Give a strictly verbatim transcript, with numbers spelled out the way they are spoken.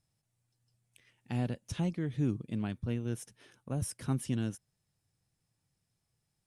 Add Tiger Who in my playlist Las Canciones.